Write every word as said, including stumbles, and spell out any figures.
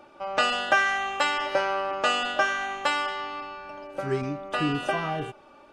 Three, two, five.